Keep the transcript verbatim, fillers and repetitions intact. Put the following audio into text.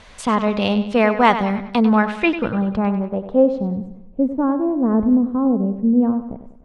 Saturday in fair weather, and more frequently during the vacations, his father allowed him a holiday from the office.